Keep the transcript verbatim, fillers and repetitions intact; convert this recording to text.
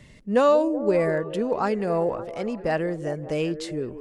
Nowhere do I know of any better than they two.